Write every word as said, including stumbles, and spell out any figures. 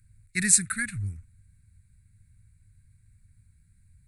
It is incredible.